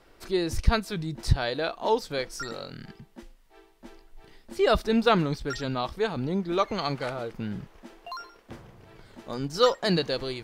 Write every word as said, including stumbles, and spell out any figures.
Jetzt kannst du die Teile auswechseln. Sieh auf dem Sammlungsbildschirm nach. Wir haben den Glockenanker erhalten. Und so endet der Brief.